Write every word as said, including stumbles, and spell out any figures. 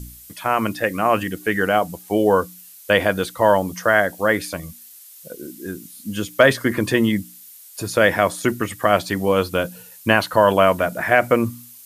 time and technology to figure it out before they had this car on the track racing. It just basically continued to say how super surprised he was that NASCAR allowed that to happen.